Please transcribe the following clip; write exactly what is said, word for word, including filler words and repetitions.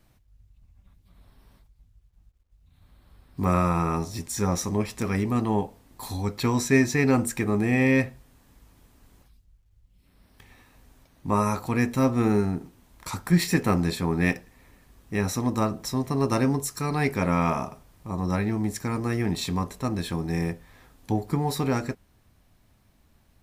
まあ、実はその人が今の校長先生なんですけどね。まあ、これ多分、隠してたんでしょうね。いや、そのだ、その棚誰も使わないから、あの、誰にも見つからないようにしまってたんでしょうね。僕もそれ開け、